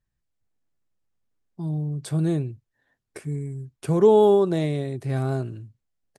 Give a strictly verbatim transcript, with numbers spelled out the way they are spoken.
어, 저는 그 결혼에 대한